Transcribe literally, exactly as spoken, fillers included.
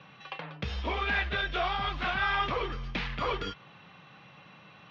Who let the dogs out? Who, who?